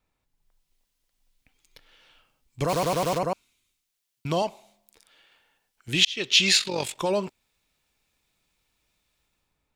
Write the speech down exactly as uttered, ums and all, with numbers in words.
No, vyššie číslo v kolom